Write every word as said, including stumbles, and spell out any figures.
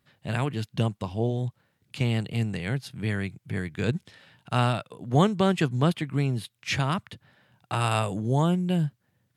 and I would just dump the whole can in there. It's very, very good. Uh, one bunch of mustard greens chopped, uh, one